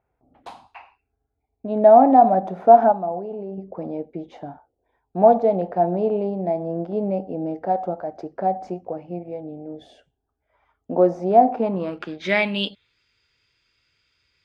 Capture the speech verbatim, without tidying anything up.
Ninaona matufaha mawili kwenye picha. Moja ni kamili na nyingine imekatwa katikati, kwa hivyo ni nusu. Ngozi yake ni ya kijani.